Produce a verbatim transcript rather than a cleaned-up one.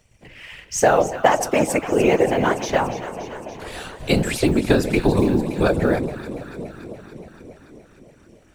So that's basically it in a nutshell. Interesting, because people who, who have direct